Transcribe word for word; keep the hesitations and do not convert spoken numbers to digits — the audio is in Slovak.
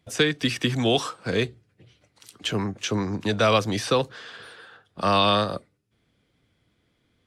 tých, tých dvoch, hej, čo, čo nedáva zmysel. A